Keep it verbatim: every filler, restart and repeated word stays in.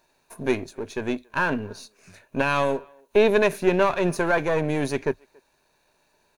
beats, which are the ands. Now, even if you're not into reggae music,